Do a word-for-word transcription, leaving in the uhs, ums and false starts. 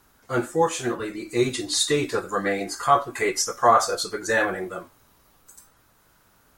Unfortunately, the age and state of the remains complicates the process of examining them.